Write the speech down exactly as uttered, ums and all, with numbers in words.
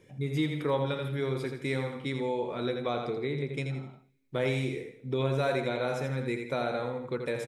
निजी प्रॉब्लम्स भी हो सकती है उनकी, वो अलग बात हो गई, लेकिन भाई दो हज़ार ग्यारह से मैं देखता आ रहा हूँ उनको टेस्ट